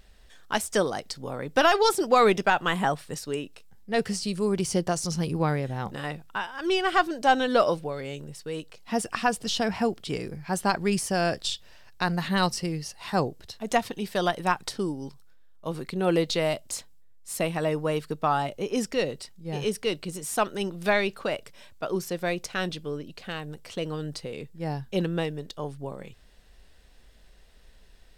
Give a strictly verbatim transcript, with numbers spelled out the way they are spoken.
I still like to worry, but I wasn't worried about my health this week. No, because you've already said that's not something you worry about. No, I, I mean, I haven't done a lot of worrying this week. Has has the show helped you? Has that research and the how-tos helped? I definitely feel like that tool of acknowledge it, say hello, wave goodbye, it is good. Yeah. It is good because it's something very quick, but also very tangible that you can cling on to yeah. in a moment of worry.